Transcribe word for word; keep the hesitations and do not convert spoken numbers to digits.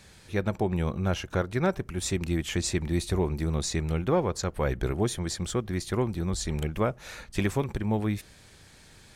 Я напомню, наши координаты: плюс семь девять шесть семь двести ровно девяносто семь ноль два, WhatsApp, Viber, восемь восемьсот двести ровно девяносто семь ноль два, телефон прямого эфира.